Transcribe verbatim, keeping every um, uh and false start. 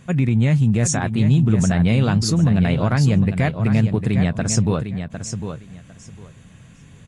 dirinya hingga saat ini belum menanyai langsung mengenai orang yang dekat dengan putrinya tersebut.